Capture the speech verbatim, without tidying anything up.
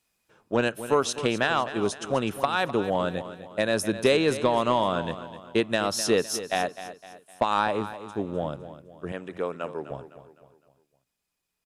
When it first came out, it was twenty-five to one, and as the day has gone on, it now sits at five to one for him to go number one.